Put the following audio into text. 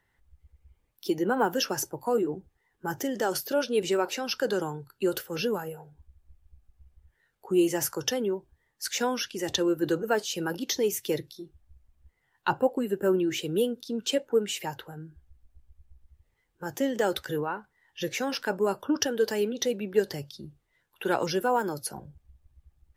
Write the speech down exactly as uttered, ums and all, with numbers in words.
Kiedy mama wyszła z pokoju, Matylda ostrożnie wzięła książkę do rąk i otworzyła ją. Ku jej zaskoczeniu z książki zaczęły wydobywać się magiczne iskierki, a pokój wypełnił się miękkim, ciepłym światłem. Matylda odkryła, że książka była kluczem do tajemniczej biblioteki, która ożywała nocą.